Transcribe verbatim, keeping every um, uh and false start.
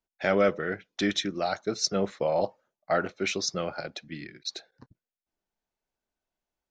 However, due to lack of snowfall, artificial snow had to be used.